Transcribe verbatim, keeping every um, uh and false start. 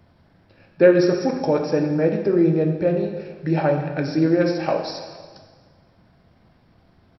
There is a food court selling Mediterranean penne behind Azaria's house.